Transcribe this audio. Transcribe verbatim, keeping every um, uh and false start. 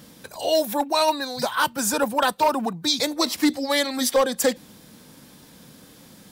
and overwhelmingly the opposite of what I thought it would be, in which people randomly started taking